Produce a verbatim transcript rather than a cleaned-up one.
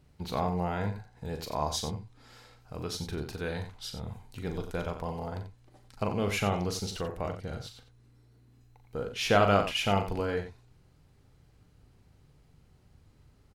It's online, and it's awesome. I listened to it today, so you can look that up online. I don't know if Sean listens to our podcast, but shout out to Sean Pillay.